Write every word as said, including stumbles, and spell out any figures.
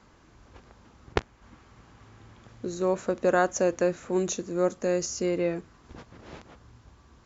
зов операция тайфун четвертая серия